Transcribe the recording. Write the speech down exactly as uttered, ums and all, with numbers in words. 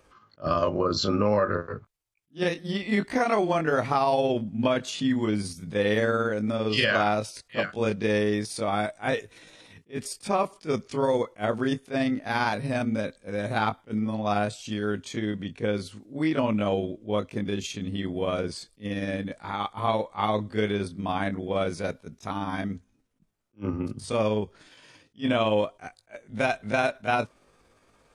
uh, was in order. Yeah, you, you kind of wonder how much he was there in those yeah. last couple yeah. of days. So I, I, it's tough to throw everything at him that, that happened in the last year or two, because we don't know what condition he was in, how how, how good his mind was at the time. Mm-hmm. So, you know, that that that